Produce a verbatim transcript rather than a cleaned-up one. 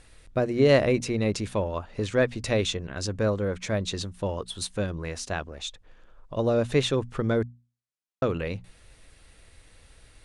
By the year eighteen eighty-four, his reputation as a builder of trenches and forts was firmly established, although official promotion slowly